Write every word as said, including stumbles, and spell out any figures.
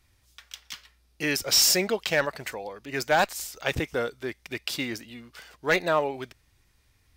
is a single camera controller, because that's, I think, the, the, the key is that you, right now with